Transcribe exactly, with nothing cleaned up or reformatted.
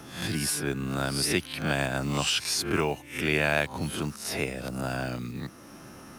prisvinnende musikk med norskspråklige, konfronterende